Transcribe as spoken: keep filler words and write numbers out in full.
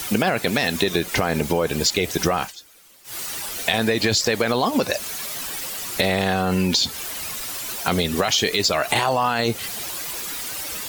The American men did try and avoid and escape the draft. And they just, they went along with it. And, I mean, Russia is our ally.